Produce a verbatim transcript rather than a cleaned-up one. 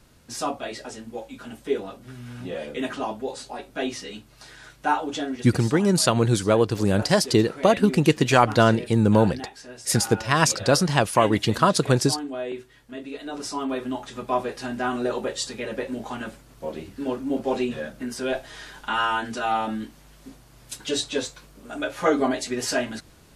sub bass, as in what you kind of feel like yeah. in a club, what's like bassy. That will generally just you can bring in someone who's relatively untested, but who can get the job done in the moment. Since the task doesn't have far-reaching consequences, maybe get another sine wave an octave above it, turn down a little bit just to get a bit more kind of body, more more body yeah. into it, and um, just just program it to be the same as.